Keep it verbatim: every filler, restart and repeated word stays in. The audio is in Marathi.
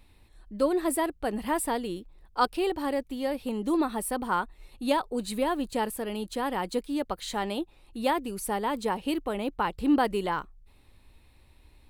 दोन हजार पंधरा साली अखिल भारतीय हिंदू महासभा या उजव्या विचारसरणीच्या राजकीय पक्षाने या दिवसाला जाहीरपणे पाठिंबा दिला.